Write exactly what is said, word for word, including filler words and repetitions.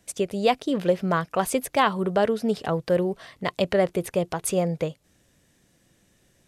zjistit, jaký vliv má klasická hudba různých autorů na epileptické pacienty.